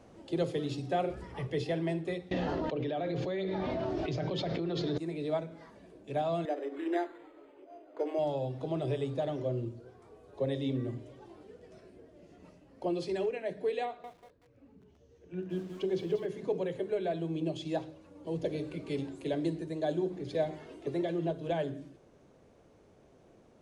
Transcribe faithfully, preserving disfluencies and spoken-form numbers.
quiero felicitar especialmente porque la verdad que fue esas cosas que uno se le tiene que llevar grabado en la retina, cómo, cómo nos deleitaron con, con el himno. Cuando se inaugura una escuela, yo qué sé, yo me fijo, por ejemplo, en la luminosidad. Me gusta que, que, que, el, que el ambiente tenga luz, que, sea, que tenga luz natural.